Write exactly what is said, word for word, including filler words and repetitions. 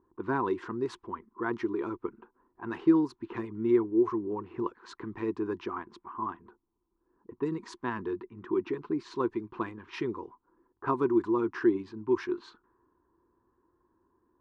The valley from this point gradually opened, and the hills became mere water-worn hillocks compared to the giants behind. It then expanded into a gently sloping plain of shingle, covered with low trees and bushes.